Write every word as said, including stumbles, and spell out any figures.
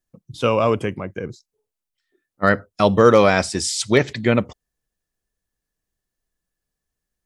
So I would take Mike Davis. All right. Alberto asks, is Swift going to play?